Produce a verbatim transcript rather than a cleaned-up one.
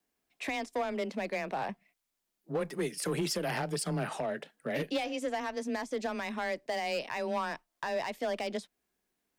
transformed into my grandpa. What? Wait, so he said, I have this on my heart, right? Yeah, he says, I have this message on my heart that I, I want, I, I feel like I just